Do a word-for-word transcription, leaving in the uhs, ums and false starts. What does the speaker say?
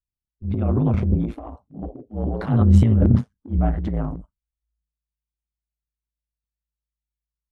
比较弱势的地方，我我我看到的新闻一般是这样的。